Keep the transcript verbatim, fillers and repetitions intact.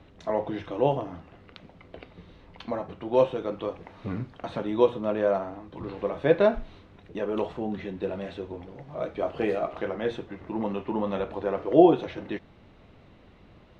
Alors que jusqu'alors, voilà, pour tout gosse, quand mmh. à Saligosse on allait à la, pour le jour de la fête, il y avait l'orphelin qui chantait la messe. Comme, et puis après, après la messe, tout le monde, tout le monde allait prêter à l'apéro et ça chantait.